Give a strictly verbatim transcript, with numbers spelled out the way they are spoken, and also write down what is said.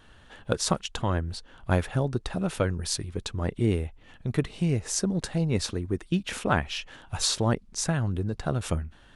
At such times I have held the telephone receiver to my ear and could hear simultaneously with each flash a slight sound in the telephone.